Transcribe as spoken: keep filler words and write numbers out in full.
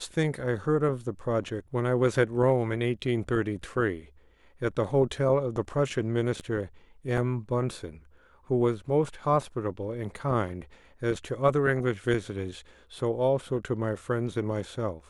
think I heard of the project when I was at Rome in eighteen thirty-three, at the hotel of the Prussian minister M. Bunsen, who was most hospitable and kind as to other English visitors, so also to my friends and myself.